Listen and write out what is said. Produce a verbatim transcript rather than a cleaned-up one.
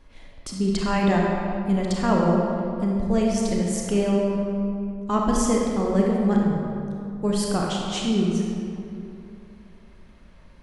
to be tied up in a towel and placed in a scale opposite a leg of mutton or Scotch cheese.